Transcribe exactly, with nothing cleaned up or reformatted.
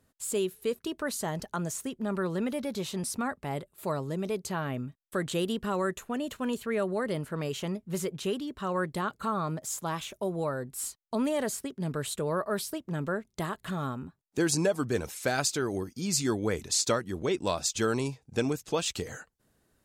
Save fifty percent on the Sleep Number limited edition Smart Bed for a limited time. For J D Power twenty twenty-three award information, visit j d power dot com slash awards. Only at a Sleep Number store or sleep number dot com. There's never been a faster or easier way to start your weight loss journey than with PlushCare.